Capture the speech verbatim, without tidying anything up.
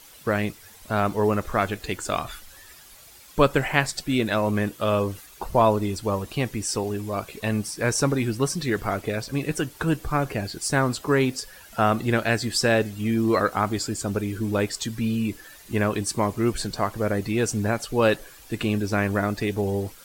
right? Um, or when a project takes off. But there has to be an element of quality as well. It can't be solely luck. And as somebody who's listened to your podcast, I mean, it's a good podcast. It sounds great. Um, you know, as you said, you are obviously somebody who likes to be, you know, in small groups and talk about ideas. And that's what the Game Design Roundtable